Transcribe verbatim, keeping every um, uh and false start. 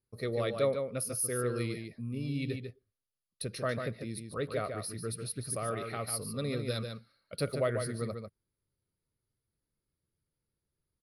okay, well, I don't necessarily need to try and hit these breakout receivers just because I already have so many of them. I took a wide receiver in the